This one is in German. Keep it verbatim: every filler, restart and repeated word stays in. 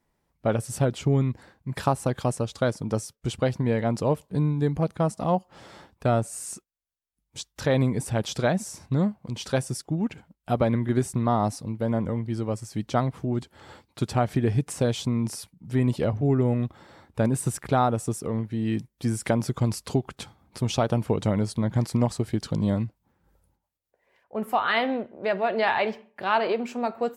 Weil das ist halt schon ein krasser, krasser Stress. Und das besprechen wir ja ganz oft in dem Podcast auch, dass Training ist halt Stress, ne? Und Stress ist gut, aber in einem gewissen Maß. Und wenn dann irgendwie sowas ist wie Junkfood, total viele Hit-Sessions, wenig Erholung, dann ist es klar, dass das irgendwie dieses ganze Konstrukt zum Scheitern verurteilen ist. Und dann kannst du noch so viel trainieren. Und vor allem, wir wollten ja eigentlich gerade eben schon mal kurz